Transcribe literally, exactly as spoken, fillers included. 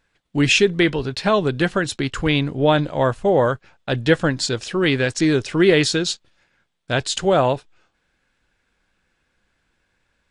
we should be able to tell the difference between one or four, a difference of three. That's either three aces, that's twelve,